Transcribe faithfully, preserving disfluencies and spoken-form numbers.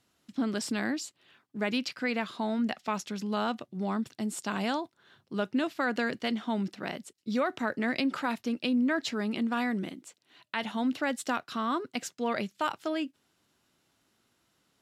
Listeners, ready to create a home that fosters love, warmth, and style? Look no further than Home Threads, your partner in crafting a nurturing environment. At home threads dot com, explore a thoughtfully